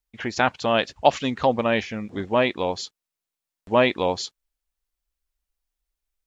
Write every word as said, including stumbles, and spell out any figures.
increased appetite, often in combination with weight loss. Weight loss.